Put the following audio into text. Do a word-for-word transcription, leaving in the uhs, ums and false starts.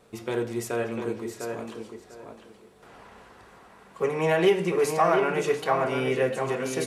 Spero di restare a lungo in questa squadra. Con i Mina Lieve di quest'anno noi cerchiamo di raggiungere lo stesso